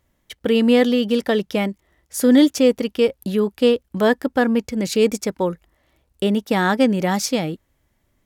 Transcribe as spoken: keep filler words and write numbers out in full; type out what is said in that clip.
Premier ലീഗിൽ കളിക്കാൻ Sunil ഛേത്രിക്ക് UK. Work permit നിഷേധിച്ചപ്പോൾ എനിക്കാകെ നിരാശയായി.